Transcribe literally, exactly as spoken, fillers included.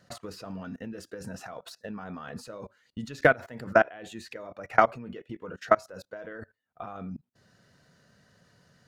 with someone in this business helps in my mind. So you just got to think of that as you scale up. Like, how can we get people to trust us better? Um,